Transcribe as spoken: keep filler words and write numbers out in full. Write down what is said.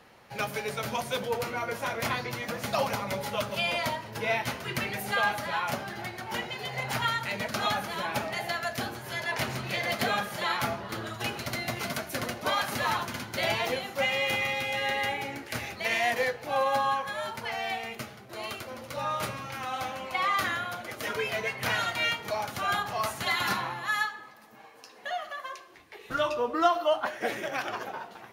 Nothing is impossible when I'm inside behind me, even slow down, unstoppable. Yeah, yeah, we bring the stars out, we bring the women in the cars and the cars out. Let's have a total celebration, get the doors out. We can do this until we pass out. Let it rain, let it pour away. We can go down until we hit the ground and pass out, pass out. Loco, loco.